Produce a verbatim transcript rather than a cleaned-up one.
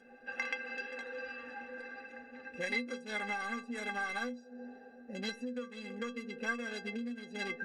Queridos hermanos y hermanas, en este domingo dedicado a la Divina Misericordia,